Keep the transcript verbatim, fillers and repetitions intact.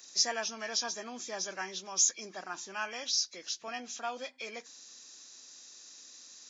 pese a las numerosas denuncias de organismos internacionales que exponen fraude electoral